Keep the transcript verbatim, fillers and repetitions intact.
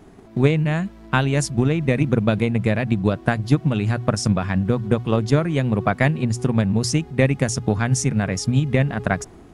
Wena, alias bule dari berbagai negara dibuat takjub melihat persembahan Dok Dok Lojor yang merupakan instrumen musik dari Kasepuhan Sirna Resmi dan atraksi